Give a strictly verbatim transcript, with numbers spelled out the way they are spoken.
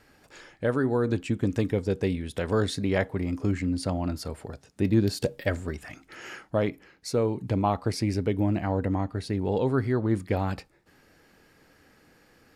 Every word that you can think of that they use, diversity, equity, inclusion, and so on and so forth. They do this to everything, right? So democracy is a big one, our democracy. Well, over here we've got